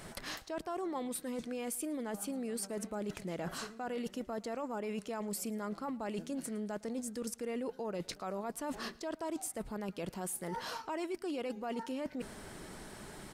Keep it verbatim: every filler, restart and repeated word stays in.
Ճարտարում ամուսնու հետ միասին մնացին մյուս վեց բալիկները։ Վառելիքի պատճառով Արևիկի ամուսինն անգամ բալիկին ծննդատնից դուրս գրելու օրը չկարողացավ ճարտարից Ստեփանակերտ հասնել։ Արևիկը երեք բալիկի հետ